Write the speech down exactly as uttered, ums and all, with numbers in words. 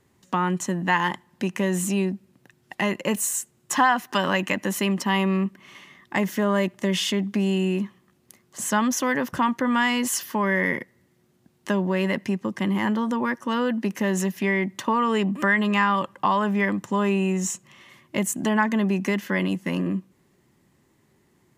respond to that because you, it's tough, but like at the same time, I feel like there should be some sort of compromise for the way that people can handle the workload, because if you're totally burning out all of your employees, it's they're not going to be good for anything.